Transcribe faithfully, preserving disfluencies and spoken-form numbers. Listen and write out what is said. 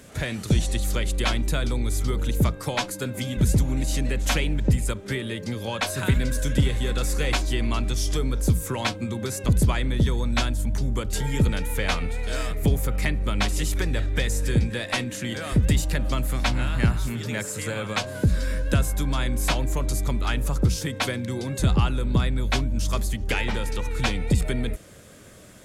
Pennt richtig frech, die Einteilung ist wirklich verkorkst. Dann wie bist du nicht in der Train mit dieser billigen Rotze? Wie nimmst du dir hier das Recht, jemandes Stimme zu fronten? Du bist noch zwei Millionen Lines vom Pubertieren entfernt. Wofür kennt man mich? Ich bin der Beste in der Entry. Dich kennt man für... Ja, merkst du selber. Dass du meinen Sound frontest, kommt einfach geschickt, wenn du unter alle meine Runden schreibst, wie geil das doch klingt. Ich bin mit